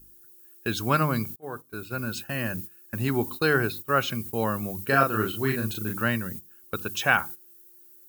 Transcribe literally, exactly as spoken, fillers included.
His winnowing fork is in his hand, and he will clear his threshing floor and will gather his wheat into the granary, but the chaff